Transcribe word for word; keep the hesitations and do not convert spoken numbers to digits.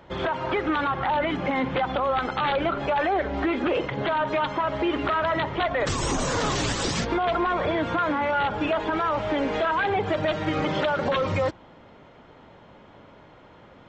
səkkiz manat əlil pensiyası olan aylıq gəlir, güclü iqtisadiyyata bir qara ləkədir. Normal insan həyatı yaşamaq üçün daha neçə bəksizliklər boy göstərir.